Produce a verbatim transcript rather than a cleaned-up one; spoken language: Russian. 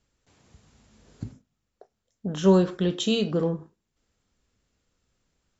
джой включи игру